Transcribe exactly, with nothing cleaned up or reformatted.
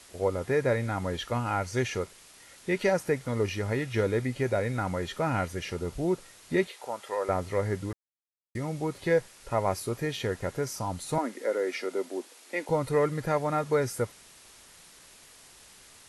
فوق‌العاده در این نمایشگاه عرضه شد. یکی از تکنولوژی‌های جالبی که در این نمایشگاه عرضه شده بود، یک کنترل از راه دور بود که توسط شرکت سامسونگ ارائه شده بود. این کنترل می‌تواند با استفاده